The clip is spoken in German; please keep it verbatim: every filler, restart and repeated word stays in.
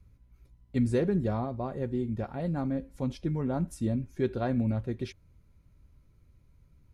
Im selben Jahr war er wegen der Einnahme von Stimulantien für drei Monate gesperrt.